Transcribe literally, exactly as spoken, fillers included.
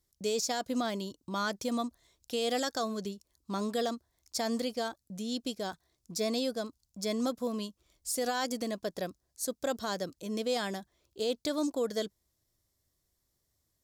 ദേശാഭിമാനി, മാധ്യമം, കേരളകൗമുദി, മംഗളം, ചന്ദ്രിക, ദീപിക, ജനയുഗം, ജന്മഭൂമി, സിറാജ് ദിനപത്രം, സുപ്രഭാതം എന്നിവയാണ് ഏറ്റവും കൂടുതൽ